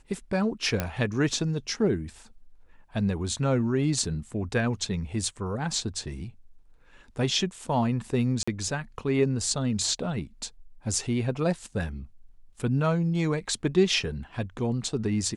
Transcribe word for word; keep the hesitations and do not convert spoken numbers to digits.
If Belcher had written the truth, and there was no reason for doubting his veracity, they should find things exactly in the same state as he had left them, for no new expedition had gone to these